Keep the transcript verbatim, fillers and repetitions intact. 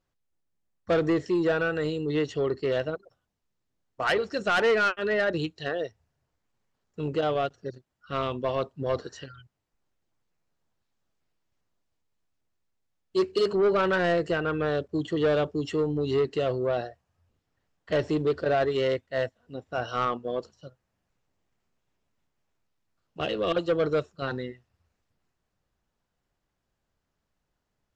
परदेसी जाना नहीं मुझे छोड़ के, ऐसा ना भाई। उसके सारे गाने यार हिट हैं, तुम क्या बात कर रहे हो। हाँ बहुत बहुत अच्छे गाने। एक एक वो गाना है, क्या नाम है, पूछो जरा पूछो मुझे क्या हुआ है, कैसी बेकरारी है कैसा नशा है। हाँ बहुत अच्छा भाई, बहुत जबरदस्त गाने हैं।